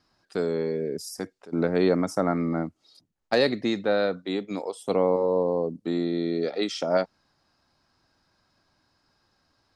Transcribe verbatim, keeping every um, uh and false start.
آه، الست اللي هي مثلا حياة جديدة، بيبنوا أسرة، بيعيش